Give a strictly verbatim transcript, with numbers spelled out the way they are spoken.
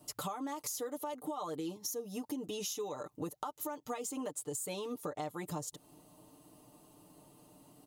CarMax certified quality so you can be sure with upfront pricing that's the same for every customer.